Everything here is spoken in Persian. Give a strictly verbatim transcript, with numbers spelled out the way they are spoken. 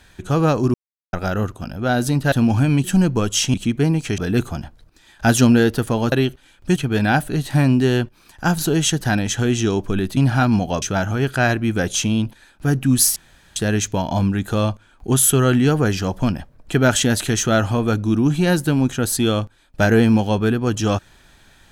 آمریکا و اروپا برقرار کنه و از این طرف مهم میتونه با چین که بین کشورها کنه. از جمله اتفاقات طریق به که به نفع هند افزایش تنش‌های ژئوپلیتیک هم مقابل کشورهای غربی و چین و دوستی بیشترش با آمریکا، استرالیا و ژاپن که بخشی از کشورها و گروهی از دموکراسی‌ها برای مقابله با جا